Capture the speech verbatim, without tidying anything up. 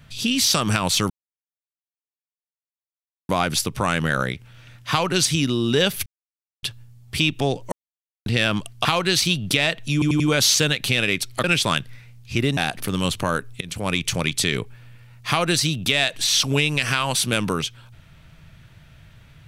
He somehow survives the primary. How does he lift people around him? How does he get U S Senate candidates to the finish line? He didn't do that for the most part in twenty twenty-two. How does he get swing House members